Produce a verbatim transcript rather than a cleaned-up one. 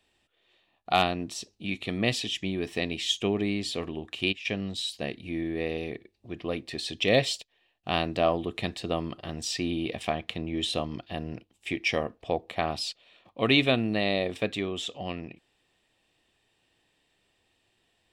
And you can message me with any stories or locations that you uh, would like to suggest, and I'll look into them and see if I can use them in future podcasts or even uh, videos on